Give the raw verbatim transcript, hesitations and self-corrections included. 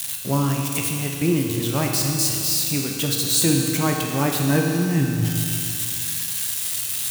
Why, if he had been in his right senses, he would just as soon have tried to ride him over the moon.